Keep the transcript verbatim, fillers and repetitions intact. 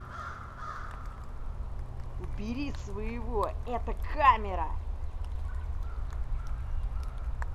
Убери своего, это камера.